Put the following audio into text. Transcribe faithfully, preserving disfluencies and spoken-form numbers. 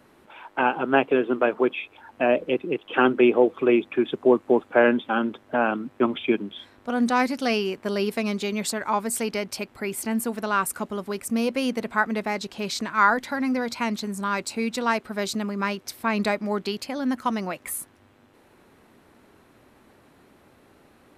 uh, a mechanism by which uh, it, it can be, hopefully, to support both parents and um, young students. But undoubtedly, the Leaving and Junior Cert obviously did take precedence over the last couple of weeks. Maybe the Department of Education are turning their attentions now to July provision, and we might find out more detail in the coming weeks.